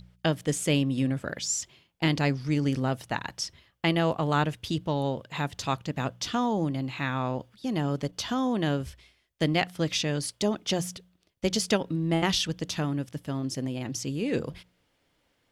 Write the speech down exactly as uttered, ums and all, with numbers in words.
of the same universe. And I really love that. I know a lot of people have talked about tone and how, you know, the tone of the Netflix shows don't just, they just don't mesh with the tone of the films in the M C U.